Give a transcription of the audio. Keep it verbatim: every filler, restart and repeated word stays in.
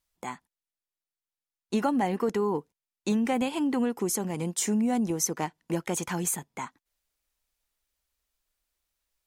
있다. 이것 말고도 인간의 행동을 구성하는 중요한 요소가 몇 가지 더 있었다.